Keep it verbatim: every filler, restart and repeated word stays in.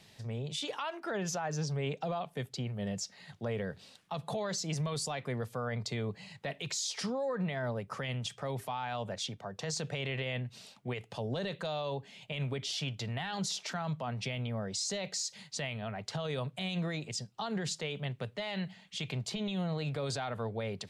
me. She uncriticizes me about fifteen minutes later. Of course, he's most likely referring to that extraordinarily cringe profile that she participated in with Politico, in which she denounced Trump on January sixth, saying, when I tell you I'm angry, it's an understatement. But then she continually goes out of her way to